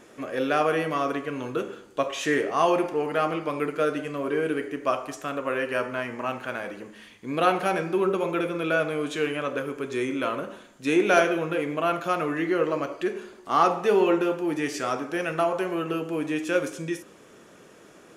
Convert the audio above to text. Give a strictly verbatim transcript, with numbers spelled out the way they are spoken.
എല്ലാവരെയും ആദരിക്കുന്നുണ്ട്. പക്ഷേ ആ ഒരു പ്രോഗ്രാമിൽ പങ്കെടുക്കാതിരിക്കുന്ന ഒരേ ഒരു വ്യക്തി പാകിസ്ഥാന്റെ പഴയ ക്യാപ്റ്റനായ ഇമ്രാൻഖാൻ ആയിരിക്കും. ഇമ്രാൻഖാൻ എന്തുകൊണ്ട് പങ്കെടുക്കുന്നില്ല എന്ന് ചോദിച്ചു കഴിഞ്ഞാൽ അദ്ദേഹം ഇപ്പോൾ ജയിലിലാണ്. ജയിലിലായതുകൊണ്ട് ഇമ്രാൻഖാൻ ഒഴികെയുള്ള മറ്റ് ആദ്യ വേൾഡ് കപ്പ് വിജയിച്ച ആദ്യത്തെയും രണ്ടാമത്തെയും വേൾഡ് കപ്പ് വിജയിച്ച വെസ്റ്റ് ഇൻഡീസ്